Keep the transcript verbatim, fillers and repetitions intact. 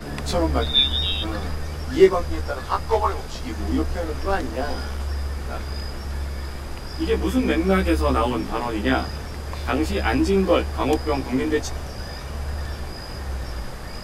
처럼 말이야. 어, 이해관계에 따라 한꺼번에 움직이고 이렇게 하는 거 아니냐. 이게 무슨 맥락에서 나온 발언이냐. 당시 안진걸 광우병 국민대책